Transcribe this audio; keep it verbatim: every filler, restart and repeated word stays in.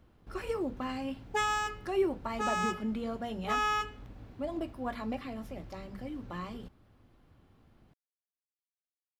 ก็อยู่ไปก็อยู่ไปแบบอยู่คนเดียวไปอย่างเงี้ยไม่ต้องไปกลัวทำให้ใครเขาเสียใจมันก็อยู่ไป